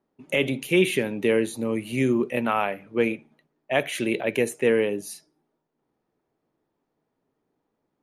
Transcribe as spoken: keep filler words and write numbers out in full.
Education there is no you and I. Wait, actually I guess there is.